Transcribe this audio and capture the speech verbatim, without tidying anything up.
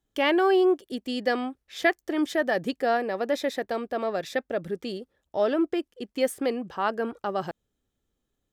कैनोइङ्ग् इतीदं षट्त्रिंशदधिक नवदशशतं तमवर्षप्रभृति ओलिम्पिक् इत्यस्मिन् भागम् अवहत्।